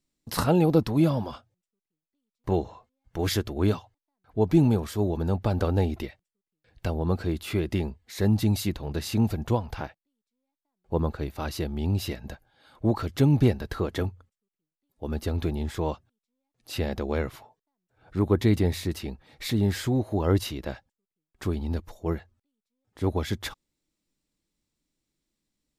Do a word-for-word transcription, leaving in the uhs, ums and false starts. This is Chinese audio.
残留的毒药吗？不，不是毒药。我并没有说我们能办到那一点，但我们可以确定神经系统的兴奋状态。我们可以发现明显的、无可争辩的特征。我们将对您说，亲爱的威尔夫，如果这件事情是因疏忽而起的，注意您的仆人；如果是吵